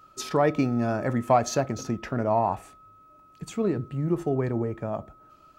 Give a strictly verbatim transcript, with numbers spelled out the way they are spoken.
striking uh, every five seconds till you turn it off. It's really a beautiful way to wake up.